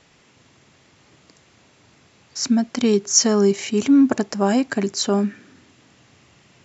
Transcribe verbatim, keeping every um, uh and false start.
смотреть целый фильм братва и кольцо